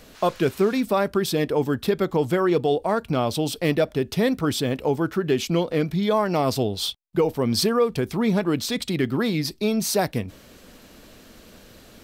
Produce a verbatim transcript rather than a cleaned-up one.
up to thirty-five percent over typical variable arc nozzles and up to ten percent over traditional M P R nozzles. Go from zero to three hundred sixty degrees in seconds.